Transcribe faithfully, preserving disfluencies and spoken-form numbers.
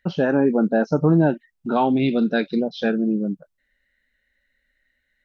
शहर में ही बनता है, ऐसा थोड़ी ना गांव में ही बनता है, किला शहर में नहीं बनता।